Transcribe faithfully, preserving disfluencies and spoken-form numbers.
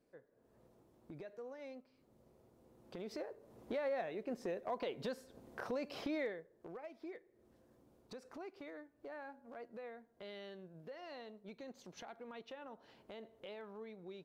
You get the link. Can you see it? Yeah, yeah, you can see it. Okay, just click here, right here. Just click here, yeah, right there. And then you can subscribe to my channel, and every week